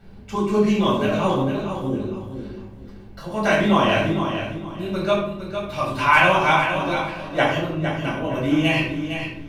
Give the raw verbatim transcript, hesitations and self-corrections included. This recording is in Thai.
ช่วยช่วยพี่หน่อยแล้วเข้าแล้วเข้าหูเขาเข้าใจพี่หน่อยอ่ะพี่หน่อยอ่ะนี่มันก็มันก็สุดท้ายแล้วครับอยากให้มันอยากหนักกว่านี้ไง